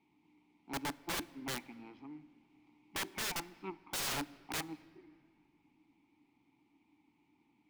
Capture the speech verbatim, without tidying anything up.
as a fifth mechanism depends, of course, on the